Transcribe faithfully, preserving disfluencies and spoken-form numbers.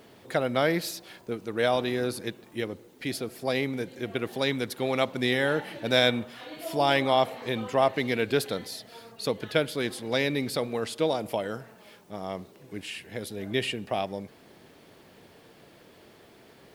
Kind of nice. The the reality is it you have a piece of flame, that a bit of flame that's going up in the air and then flying off and dropping at a distance. So potentially it's landing somewhere still on fire, um, which has an ignition problem.